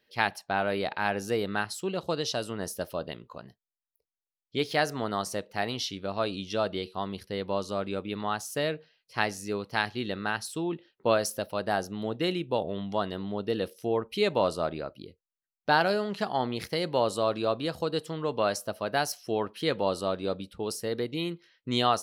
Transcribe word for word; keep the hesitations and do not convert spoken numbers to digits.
کت برای عرضه محصول خودش از اون استفاده میکنه. یکی از مناسب ترین شیوه های ایجاد یک آمیخته بازاریابی مؤثر تجزیه و تحلیل محصول با استفاده از مدلی با عنوان مدل فور پی بازاریابیه. برای اون که آمیخته بازاریابی خودتون رو با استفاده از فور پی بازاریابی توسعه بدین، نیاز